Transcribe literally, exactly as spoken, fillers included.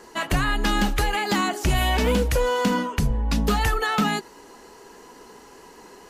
Acá no esperes la siento.